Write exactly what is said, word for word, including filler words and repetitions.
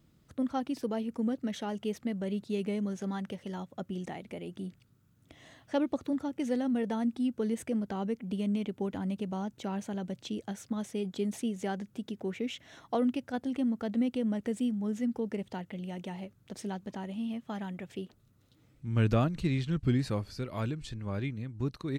पख्तूनख्वा की सूबाई हुकूमत मशाल केस में बरी किए गए मुल्ज़मान के खिलाफ अपील दायर करेगी। खैबर पख्तूनख्वा के ज़िला मर्दान की पुलिस के मुताबिक डीएनए रिपोर्ट आने के बाद चार साला बच्ची अस्मा से जिनसी ज़्यादती की कोशिश और उनके कत्ल के मुकदमे के मरकज़ी मुल्ज़िम को गिरफ्तार कर लिया गया है। तफसीलात बता रहे हैं फारान रफ़ी। मर्दान के रीजनल पुलिस ऑफिसर आलिम शनवारी ने बुध को